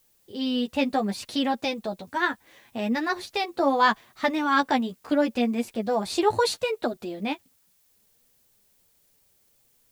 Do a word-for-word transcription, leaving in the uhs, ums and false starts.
テントウムシ、黄色テントウとか、えー、七星テントウは羽は赤に黒い点ですけど、白星テントウっていうね、